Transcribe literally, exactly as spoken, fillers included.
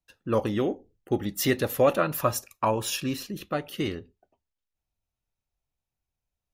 Loriot publizierte fortan fast ausschließlich bei Kehl.